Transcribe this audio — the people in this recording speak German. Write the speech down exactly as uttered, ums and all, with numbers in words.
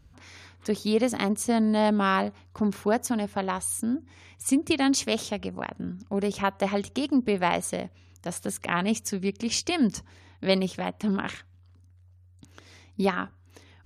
durch jedes einzelne Mal Komfortzone verlassen, sind die dann schwächer geworden. Oder ich hatte halt Gegenbeweise, dass das gar nicht so wirklich stimmt, wenn ich weitermache. Ja,